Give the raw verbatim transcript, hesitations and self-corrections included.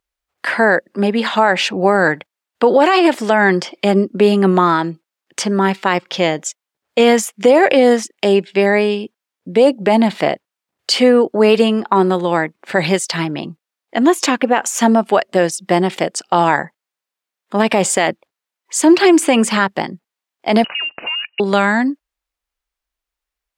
curt, maybe harsh word. But what I have learned in being a mom to my five kids is there is a very big benefit to waiting on the Lord for His timing. And let's talk about some of what those benefits are. Like I said, sometimes things happen. And if you learn